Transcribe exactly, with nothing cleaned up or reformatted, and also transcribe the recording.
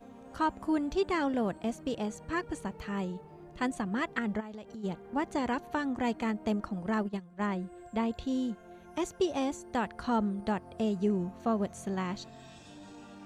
ขอบคุณที่ดาวน์โหลด เอส บี เอส ภาคภาษาไทยท่านสามารถอ่านรายละเอียดว่าจะรับฟังรายการเต็มของเราอย่างไรได้ที่ เอส บี เอส ดอท คอม ดอท เอ ยู ฟอร์เวิร์ด สแลช